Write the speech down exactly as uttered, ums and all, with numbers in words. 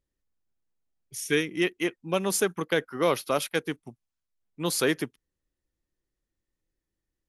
Sim, e- e- mas não sei porque é que gosto. Acho que é tipo, não sei, tipo,